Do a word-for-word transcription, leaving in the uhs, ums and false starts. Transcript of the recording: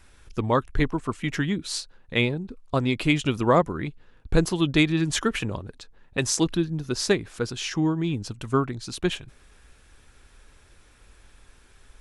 the marked paper for future use, and, on the occasion of the robbery, penciled a dated inscription on it, and slipped it into the safe as a sure means of diverting suspicion.